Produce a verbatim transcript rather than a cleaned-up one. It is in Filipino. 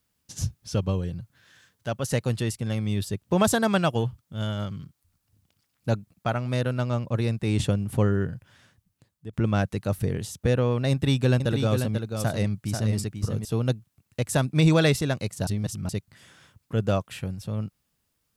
Sabaw eh, no? Tapos second choice ko lang yung music. Pumasa naman ako. Um, nag, parang meron nang orientation for diplomatic affairs. Pero na-intriga lang talaga ako sa, talaga sa, sa M P, sa, sa music pro. So nag-exam, may hiwalay silang exam. So, music production. So